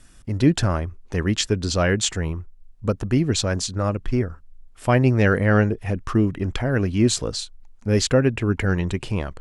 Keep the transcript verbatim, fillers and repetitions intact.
In due time, they reached the desired stream, but the beaver signs did not appear. Finding their errand had proved entirely useless, they started to return into camp.